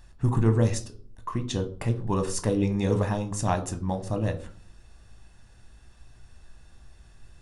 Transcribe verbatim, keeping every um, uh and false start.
Who could arrest a creature capable of scaling the overhanging sides of Mont Salève?